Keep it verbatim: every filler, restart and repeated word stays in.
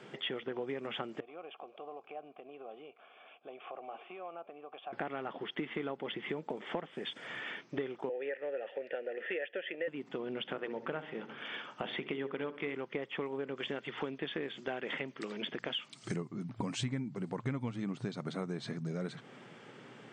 hechos de gobiernos anteriores, con todo lo que han tenido allí. La información ha tenido que sacarla a la justicia y la oposición con forces del gobierno de la Junta de Andalucía. Esto es inédito en nuestra democracia. Así que yo creo que lo que ha hecho el gobierno de Cristina Cifuentes es dar ejemplo en este caso. Pero consiguen, ¿por qué no consiguen ustedes, a pesar de, ese, de dar ese